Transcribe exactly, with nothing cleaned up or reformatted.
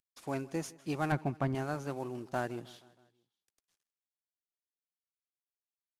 fuentes iban acompañadas de voluntarios.